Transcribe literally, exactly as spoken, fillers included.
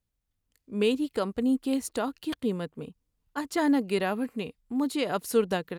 میری کمپنی کے اسٹاک کی قیمت میں اچانک گراوٹ نے مجھے افسردہ کر